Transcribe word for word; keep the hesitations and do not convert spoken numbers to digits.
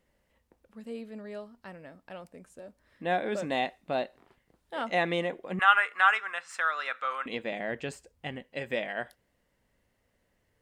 Were they even real? I don't know. I don't think so. No, it was but... net, but oh. I mean, it not a, not even necessarily a bon hiver, just an hiver.